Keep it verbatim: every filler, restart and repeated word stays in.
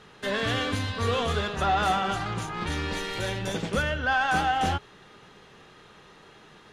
Ejemplo de paz, Venezuela.